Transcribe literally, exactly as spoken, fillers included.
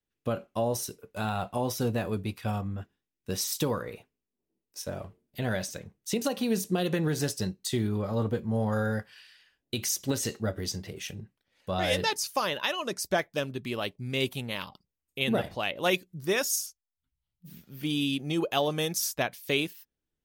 but also uh, also that would become the story. So interesting. Seems like he was might have been resistant to a little bit more explicit representation. But right, and that's fine. I don't expect them to be like making out in right. the play. Like this, the new elements that Faith